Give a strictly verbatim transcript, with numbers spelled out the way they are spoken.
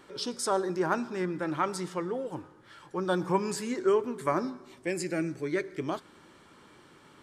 Schicksal in die Hand nehmen, dann haben Sie verloren. Und dann kommen Sie irgendwann, wenn Sie dann ein Projekt gemacht haben,